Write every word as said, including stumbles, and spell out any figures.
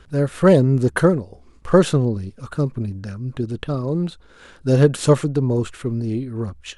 Their friend, the colonel, personally accompanied them to the towns that had suffered the most from the eruption.